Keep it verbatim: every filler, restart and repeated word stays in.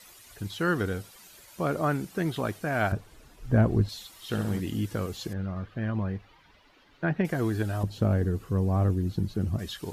conservative. But on things like that, that was certainly the ethos in our family. I think I was an outsider for a lot of reasons in high school.